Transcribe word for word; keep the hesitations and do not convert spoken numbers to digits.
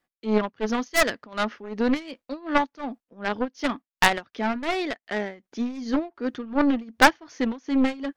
Et en présentiel, quand l'info est donnée, on l'entend, on la retient. Alors qu'un mail, heu, disons que tout le monde ne lit pas forcément ses mails.